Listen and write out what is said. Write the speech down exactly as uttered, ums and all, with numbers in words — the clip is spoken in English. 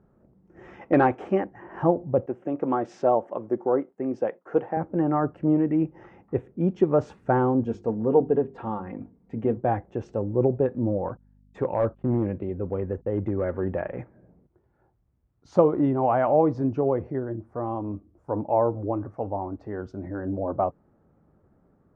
And I can't help but to think of myself of the great things that could happen in our community if each of us found just a little bit of time to give back just a little bit more to our community the way that they do every day. So, you know, I always enjoy hearing from, from our wonderful volunteers and hearing more about